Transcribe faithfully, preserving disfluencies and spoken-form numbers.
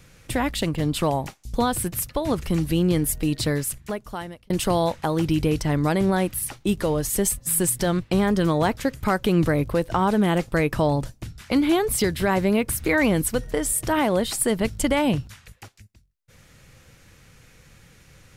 traction control. Plus, it's full of convenience features like climate control, L E D daytime running lights, Eco Assist system, and an electric parking brake with automatic brake hold. Enhance your driving experience with this stylish Civic today.